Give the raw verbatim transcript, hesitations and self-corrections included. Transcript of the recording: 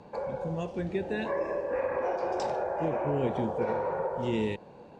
Come up and get that. Good boy, Jupiter. Yeah.